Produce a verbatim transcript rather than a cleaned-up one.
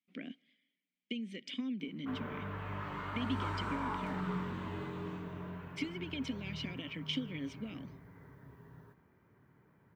things that Tom didn't enjoy. They began to grow apart. Susie began to lash out at her children as well.